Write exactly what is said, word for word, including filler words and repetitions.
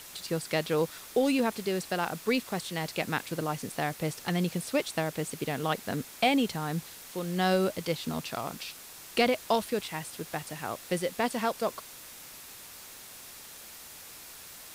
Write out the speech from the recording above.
to your schedule. All you have to do is fill out a brief questionnaire to get matched with a licensed therapist, and then you can switch therapists if you don't like them anytime for no additional charge. Get it off your chest with BetterHelp. Visit betterhelp dot com.